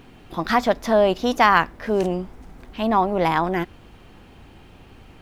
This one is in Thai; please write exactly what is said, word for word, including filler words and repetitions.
ของค่าชดเชยที่จะคืนให้น้องอยู่แล้วนะ